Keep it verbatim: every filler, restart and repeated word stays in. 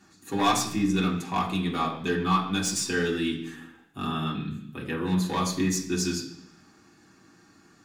philosophies that I'm talking about, they're not necessarily um, like everyone's philosophies. This is